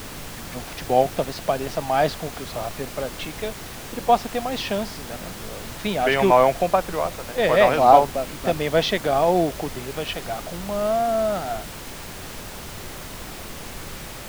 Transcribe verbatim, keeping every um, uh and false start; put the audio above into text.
de um futebol que talvez se pareça mais com o que o Sarrafiori pratica, ele possa ter mais chances, né? Enfim, acho Bem que ou mal o... é um compatriota, né? É, Pode dar um claro, resultado, e né? também vai chegar, o Kudê vai chegar com uma